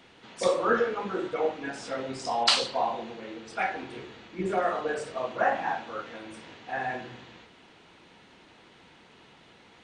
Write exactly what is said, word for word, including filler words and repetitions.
But version numbers don't necessarily solve the problem the way you expect them to. These are a list of Red Hat versions, and